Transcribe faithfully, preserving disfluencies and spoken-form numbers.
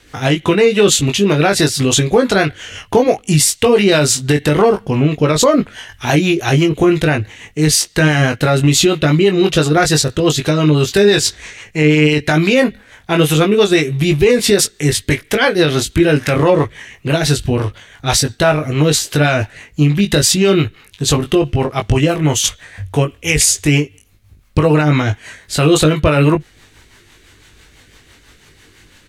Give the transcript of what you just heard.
ahí con ellos, muchísimas gracias. Los encuentran como Historias de Terror con un Corazón. Ahí, ahí encuentran esta transmisión también. Muchas gracias a todos y cada uno de ustedes. Eh, también a nuestros amigos de Vivencias Espectrales, Respira el Terror. Gracias por aceptar nuestra invitación, y sobre todo por apoyarnos con este programa. Saludos también para el grupo